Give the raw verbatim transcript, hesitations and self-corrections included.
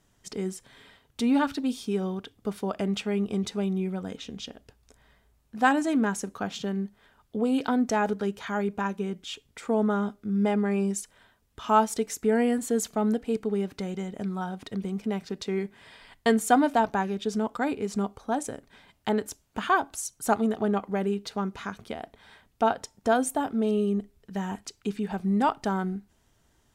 is, do you have to be healed before entering into a new relationship? That is a massive question. We undoubtedly carry baggage, trauma, memories, past experiences from the people we have dated and loved and been connected to. And some of that baggage is not great, is not pleasant. And it's perhaps something that we're not ready to unpack yet. But does that mean that if you have not done